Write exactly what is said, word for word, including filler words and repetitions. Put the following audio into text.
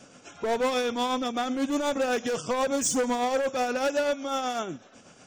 بابا امامه، من میدونم رگ خواب شما رو بلدم من.